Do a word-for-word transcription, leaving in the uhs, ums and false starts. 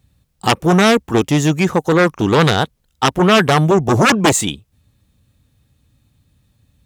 আপোনাৰ প্ৰতিযোগীসকলৰ তুলনাত আপোনাৰ দামবোৰ বহুত বেছি।